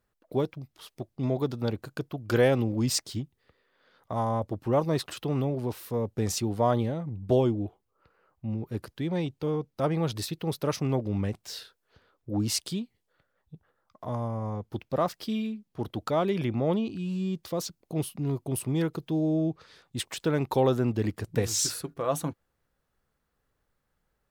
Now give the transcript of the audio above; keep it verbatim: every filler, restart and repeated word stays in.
което мога да нарека като греяно уиски. А, популярно е изключително много в а, Пенсилвания. Бойло му е като име и то, там имаш действително страшно много мед, уиски, а, подправки, портокали, лимони и това се консумира като изключителен коледен деликатес. Супер, аз съм